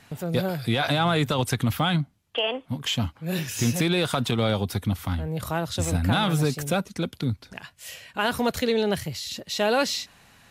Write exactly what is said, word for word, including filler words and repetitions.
ימה, היית רוצה כנפיים? כן. בבקשה. תמצאי לי אחד שלא היה רוצה כנפיים. אני יכולה לחשוב על כמה אנשים. זנב זה קצת התלבטות. אנחנו מתחילים לנחש. שלוש.